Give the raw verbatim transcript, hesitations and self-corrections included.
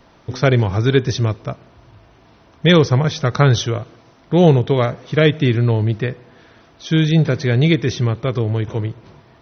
鎖も外れてしまった。目を覚ました看守は、牢の戸が開いているのを見て、囚人たちが逃げてしまったと思い込み、